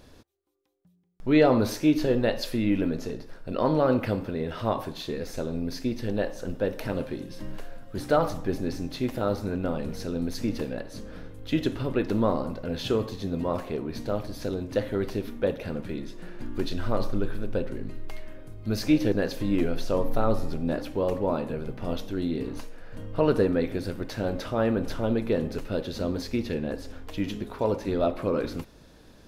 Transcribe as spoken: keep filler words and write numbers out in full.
We are Mosquito Nets For You Limited, an online company in Hertfordshire selling mosquito nets and bed canopies. We started business in two thousand nine selling mosquito nets. Due to public demand and a shortage in the market, we started selling decorative bed canopies, which enhance the look of the bedroom. Mosquito Nets For You have sold thousands of nets worldwide over the past three years. Holiday makers have returned time and time again to purchase our mosquito nets due to the quality of our products.